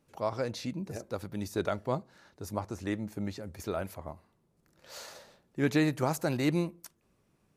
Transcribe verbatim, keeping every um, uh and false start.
Sprache entschieden. Das, ja. Dafür bin ich sehr dankbar. Das macht das Leben für mich ein bisschen einfacher. Lieber J D, du hast dein Leben